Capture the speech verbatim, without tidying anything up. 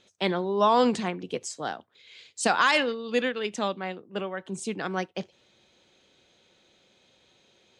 and a long time to get slow. So I literally told my little working student, I'm like, if